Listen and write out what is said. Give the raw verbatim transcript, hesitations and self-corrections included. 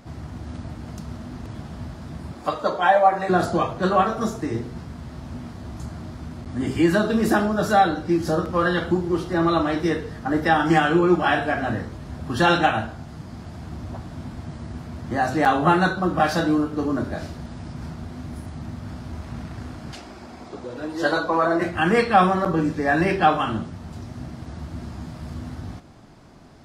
फक्त पाय वाढलेला असतो, अक्कल वाढत नसते. म्हणजे हे जर तुम्ही सांगून असाल की शरद पवारांच्या खूप गोष्टी आम्हाला माहिती आहेत आणि त्या आम्ही हळूहळू बाहेर काढणार आहेत, खुशाल काढा. हे असली आव्हानात्मक भाषा देऊ करू नका. शरद पवारांनी अनेक आव्हानं बघितली, अनेक आव्हानं.